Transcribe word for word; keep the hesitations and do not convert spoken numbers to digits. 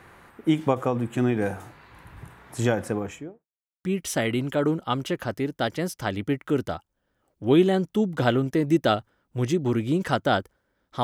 İlk bakkal dükkanıyla ticarete başlıyor. पीठ सायडीन काडून आमचे खातीर ताचेंच थालीपीठ करता. वयल्यान तूप घालून तें दिता, म्हजीं भुरगींय खातात.